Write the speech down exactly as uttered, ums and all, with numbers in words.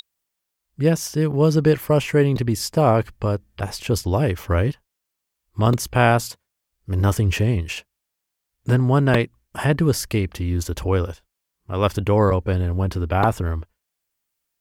Yes, it was a bit frustrating to be stuck, but that's just life, right? Months passed, and nothing changed. Then one night, I had to escape to use the toilet. I left the door open and went to the bathroom.